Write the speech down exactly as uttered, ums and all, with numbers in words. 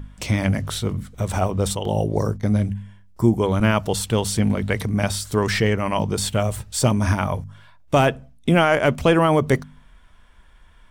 mechanics of, of how this will all work. And then Google and Apple still seem like they can mess, throw shade on all this stuff somehow. But, you know, I, I played around with Bitcoin.